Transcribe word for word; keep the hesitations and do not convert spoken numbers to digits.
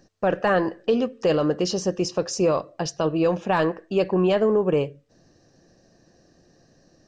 Per tant, ell obté la mateixa satisfacció, estalvia un franc i acomiada un obrer.